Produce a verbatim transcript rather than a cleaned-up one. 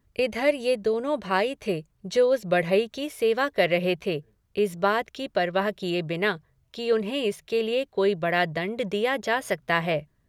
इधर ये दोनों भाई थे, जो उस बढ़ई की सेवा कर रहे थे, इस बात की परवाह किए बिना, कि उन्हें इसके लिए कोई बड़ा दंड दिया जा सकता है।